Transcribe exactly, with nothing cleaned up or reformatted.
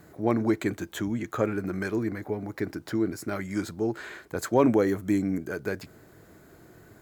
one wick into two. You cut it in the middle, you make one wick into two, and it's now usable. That's one way of being that, that